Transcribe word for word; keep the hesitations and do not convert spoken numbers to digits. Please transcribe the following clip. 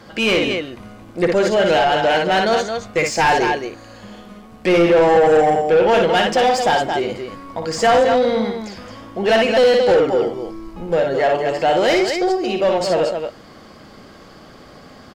piel. Después, bueno, lavando las manos te sale. Pero, pero bueno, mancha bastante. Aunque sea un, un granito de polvo. Bueno, ya hemos mezclado esto y vamos a ver.